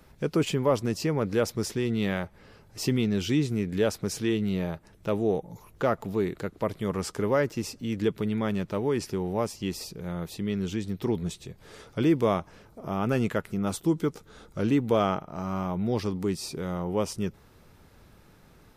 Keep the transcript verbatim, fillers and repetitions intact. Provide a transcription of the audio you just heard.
Это очень важная тема для осмысления семейной жизни, для осмысления того, как вы, как партнер, раскрываетесь, и для понимания того, если у вас есть в семейной жизни трудности. Либо она никак не наступит, либо, может быть, у вас нет